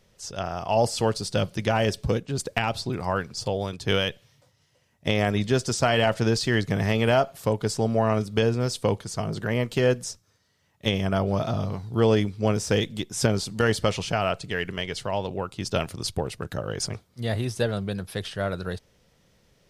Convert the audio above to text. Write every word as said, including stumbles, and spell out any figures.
uh, all sorts of stuff. The guy has put just absolute heart and soul into it. And he just decided after this year he's going to hang it up, focus a little more on his business, focus on his grandkids. And I uh, really want to say, send a very special shout out to Gary Dominguez for all the work he's done for the sports sprint car racing. Yeah, he's definitely been a fixture out of the race.